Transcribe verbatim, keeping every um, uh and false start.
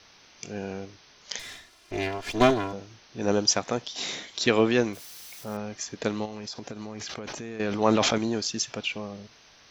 Euh, et au final, il euh, y en a même certains qui, qui reviennent. Euh, que c'est tellement, ils sont tellement exploités, et loin de leur famille aussi, c'est pas toujours, euh,